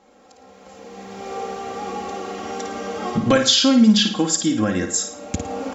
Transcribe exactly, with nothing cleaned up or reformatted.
большой меньшиковский дворец